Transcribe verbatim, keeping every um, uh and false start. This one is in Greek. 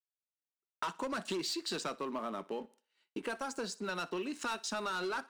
ακόμα και οι Sixers θα τόλμαγα να πω, η κατάσταση στην Ανατολή θα ξανααλλάξει